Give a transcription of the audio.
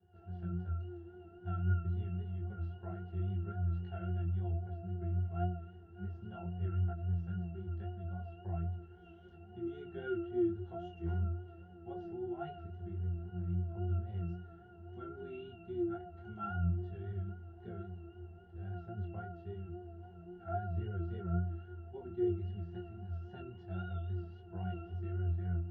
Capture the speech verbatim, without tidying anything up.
at the centre. Um, I presume that you've got a sprite here, you've written this code and you're pressing the green flag and it's not appearing back in the centre, but you've definitely got a sprite. If you go to the costume, what's likely to be the, the problem is when we do that command to go uh, send the sprite to uh, zero zero, what we're doing is we're setting the centre of this sprite to zero zero.